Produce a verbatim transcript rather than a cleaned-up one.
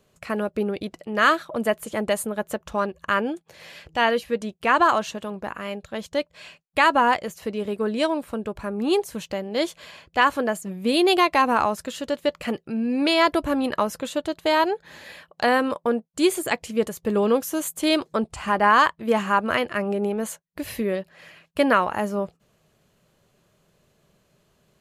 Cannabinoid nach und setzt sich an dessen Rezeptoren an. Dadurch wird die GABA-Ausschüttung beeinträchtigt. GABA ist für die Regulierung von Dopamin zuständig. Davon, dass weniger GABA ausgeschüttet wird, kann mehr Dopamin ausgeschüttet werden. Ähm, und dieses aktiviert das Belohnungssystem und tada, wir haben ein angenehmes Gefühl. Genau, also